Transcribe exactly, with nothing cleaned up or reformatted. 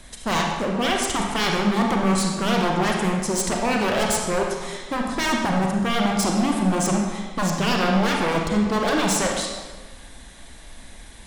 fact that Ransom Fighter meant the most guarded references to older exploits and clad them with garments of euphemism, his daughter never attempted any such